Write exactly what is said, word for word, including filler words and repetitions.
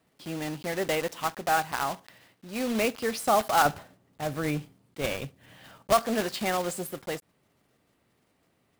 human here today to talk about how you make yourself up every day. Welcome to the channel. This is the place.